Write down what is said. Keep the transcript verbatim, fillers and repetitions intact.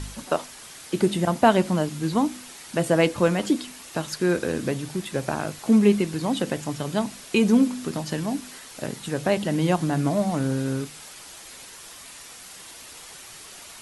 D'accord. Et que tu viens pas répondre à ce besoin, bah, ça va être problématique parce que euh, bah, du coup, tu vas pas combler tes besoins, tu vas pas te sentir bien et donc potentiellement, euh, tu vas pas être la meilleure maman euh,